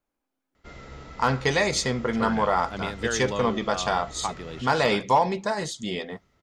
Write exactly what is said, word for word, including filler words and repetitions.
Anche lei sembra innamorata e cercano di baciarsi, ma lei vomita e sviene.